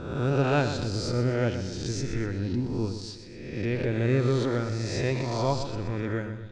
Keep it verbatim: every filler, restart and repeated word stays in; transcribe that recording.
Exhausted upon the ground.